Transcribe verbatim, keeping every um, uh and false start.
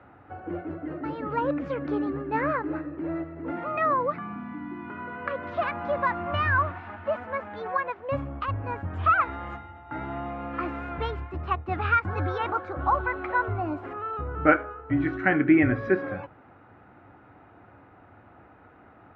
My legs are getting numb. No! I can't give up now! This must be one of Miss Etna's tests! A space detective has to be able to overcome this. But you're just trying to be an assistant.